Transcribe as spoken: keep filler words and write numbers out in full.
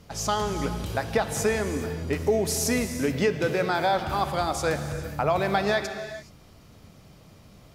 La sangle, la carte SIM et aussi le guide de démarrage en français. Alors les maniaques,